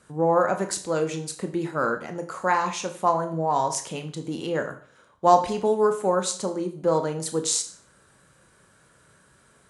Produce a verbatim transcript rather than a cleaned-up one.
Roar of explosions could be heard, and the crash of falling walls came to the ear, while people were forced to leave buildings which